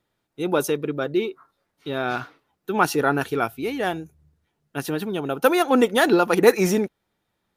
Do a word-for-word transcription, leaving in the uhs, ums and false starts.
Ini buat saya pribadi ya itu masih ranah khilafiyah dan masing-masing punya pendapat. Tapi yang uniknya adalah Pak Hidayat izin